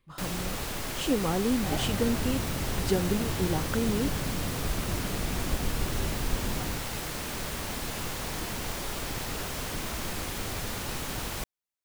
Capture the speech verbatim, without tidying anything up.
ہم نے شمالی مشیگن کے جنگلی علاقے میں